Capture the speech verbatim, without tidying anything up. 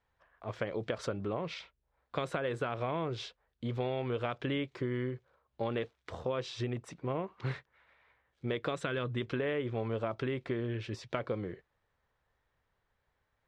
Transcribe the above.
enfin aux personnes blanches. Quand ça les arrange, ils vont me rappeler qu'on est proche génétiquement. Mais quand ça leur déplaît, ils vont me rappeler que je ne suis pas comme eux.